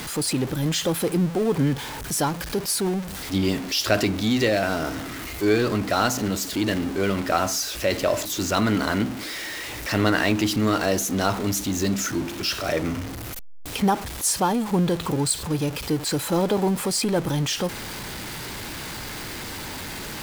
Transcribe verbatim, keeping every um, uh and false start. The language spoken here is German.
Fossile Brennstoffe im Boden, sagt dazu: Die Strategie der Öl- und Gasindustrie, denn Öl und Gas fällt ja oft zusammen an, kann man eigentlich nur als nach uns die Sintflut beschreiben. Knapp zweihundert Großprojekte zur Förderung fossiler Brennstoffe